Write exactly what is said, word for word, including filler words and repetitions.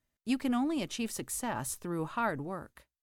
You can only achieve success through hard work.